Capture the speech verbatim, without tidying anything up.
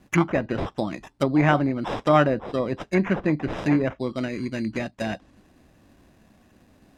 peak at this point, but we haven't even started, so it's interesting to see if we're going to even get that